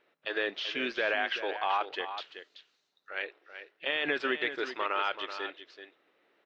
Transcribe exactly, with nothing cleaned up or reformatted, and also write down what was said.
and then choose that actual object, right? And there's a ridiculous amount of objects in